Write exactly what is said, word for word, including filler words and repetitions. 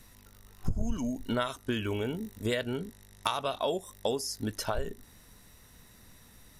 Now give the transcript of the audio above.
Hulu-Nachbildungen werden aber auch aus Metall